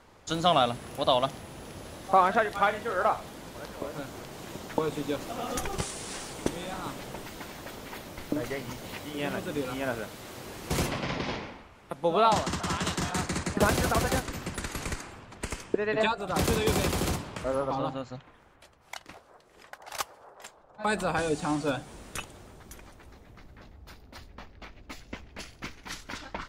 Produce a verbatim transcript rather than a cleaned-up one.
升上来了，我倒了。他好像下去爬进救人了。我来救人。我也睡觉。没烟啊！大家已经禁烟了，禁烟了是。他补不到我，打两个。打打打打！对对对，夹着打，对着右边。来来来，好了，是是。筷子还有枪是。